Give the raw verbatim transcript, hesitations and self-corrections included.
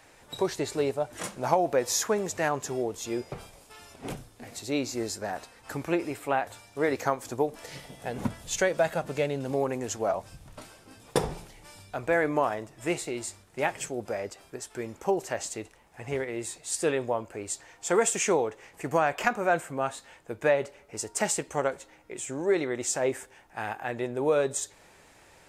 Push this lever and the whole bed swings down towards you. It's as easy as that. Completely flat, really comfortable, and straight back up again in the morning as well. And bear in mind, this is the actual bed that's been pull tested, and here it is, still in one piece. So rest assured, if you buy a camper van from us, the bed is a tested product, it's really, really safe, uh, and in the words